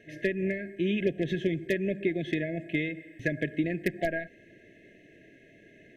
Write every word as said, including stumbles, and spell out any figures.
externa y los procesos internos que consideramos que sean pertinentes para